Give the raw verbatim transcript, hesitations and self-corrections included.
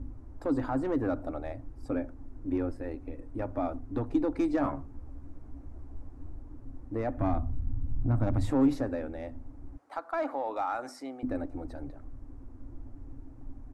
当時初めてだったのね、それ美容整形。やっぱドキドキじゃん。でやっぱなんかやっぱ消費者だよね。高い方が安心みたいな気持ちあるじゃん。